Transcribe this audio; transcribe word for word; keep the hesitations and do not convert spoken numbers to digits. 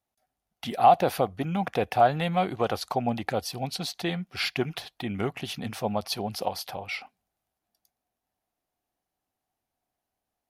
Die Art der Verbindung der Teilnehmer über das Kommunikationssystem bestimmt den möglichen Informationsaustausch.